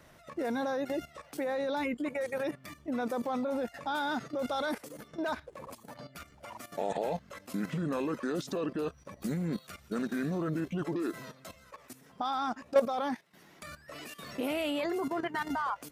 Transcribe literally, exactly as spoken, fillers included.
என்னடா இது பேயெல்லாம் இட்லி கேக்குது, என்னத்த பண்றது? ஆ தரேன். இந்தா. ஆஹா, இட்லி நல்ல டேஸ்டா இருக்கு. ம், எனக்கு இன்னும் ரெண்டு இட்லி கொடு. ஆ தரேன். ஏய் எலும்பு கூண்டு நண்பா,